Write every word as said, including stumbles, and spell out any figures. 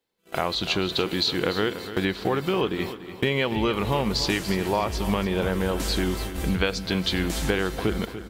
I also chose W S U Everett for the affordability. Being able to live at home has saved me lots of money that I'm able to invest into better equipment.